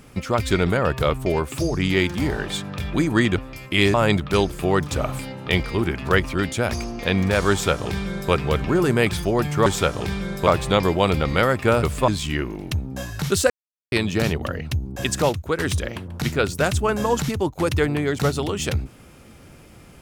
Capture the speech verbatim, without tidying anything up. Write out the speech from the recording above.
Trucks in America for forty-eight years. We redefined Built Ford Tough, included breakthrough tech, and never settled. But what really makes Ford trucks settled? Trucks number one in America is you. The second day in January. It's called Quitter's Day because that's when most people quit their New Year's resolution.